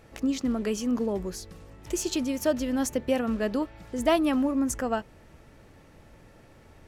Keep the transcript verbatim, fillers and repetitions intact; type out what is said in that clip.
книжный магазин «Глобус». В тысяча девятьсот девяносто первом году здание Мурманского